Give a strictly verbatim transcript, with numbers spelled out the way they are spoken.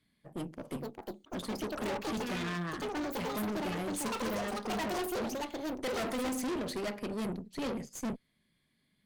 Y pues, digo, o sea, yo creo que ya, ya cuando ya él se quiera dar cuenta de que de pronto ella sí lo siga queriendo, sí, ella sí.